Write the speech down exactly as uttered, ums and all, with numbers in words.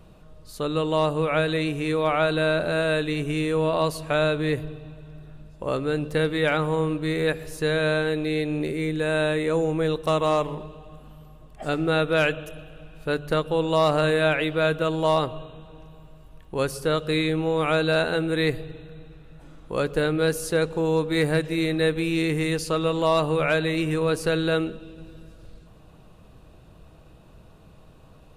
صلى الله عليه وعلى آله وأصحابه ومن تبعهم بإحسان إلى يوم القرار. أما بعد، فاتقوا الله يا عباد الله، واستقيموا على أمره، وتمسكوا بهدي نبيه صلى الله عليه وسلم،